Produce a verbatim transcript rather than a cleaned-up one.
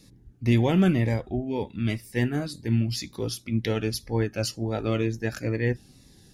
De igual manera hubo mecenas de músicos, pintores, poetas, jugadores de ajedrez.